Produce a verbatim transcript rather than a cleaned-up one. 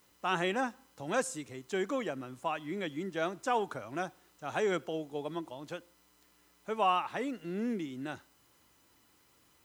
但係咧，同一時期最高人民法院嘅院長周強咧，就喺佢報告咁樣講出，佢話喺五年啊